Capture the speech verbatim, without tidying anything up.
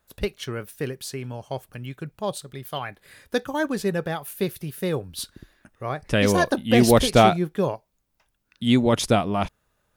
picture of Philip Seymour Hoffman you could possibly find. The guy was in about fifty films, right? Tell you Is what, that the best you watch picture that, you've got? You watch that last